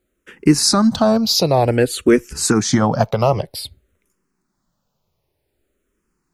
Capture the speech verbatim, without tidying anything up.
is sometimes synonymous with socioeconomics.